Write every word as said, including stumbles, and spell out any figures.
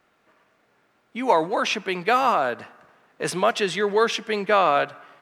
You are worshiping God. As much as you're worshiping God,